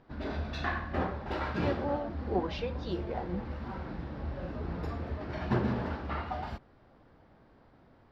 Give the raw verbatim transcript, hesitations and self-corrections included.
约估五十几人。